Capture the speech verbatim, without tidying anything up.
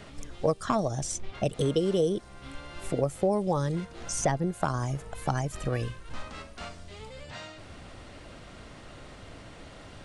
or call us at eight eight eight, four four one, seven five five three.